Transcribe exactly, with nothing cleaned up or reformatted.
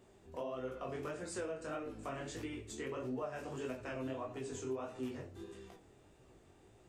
और अब एक बार फिर से अगर चैनल फाइनेंशियली स्टेबल हुआ है तो मुझे लगता है उन्होंने वापस से शुरुआत की है।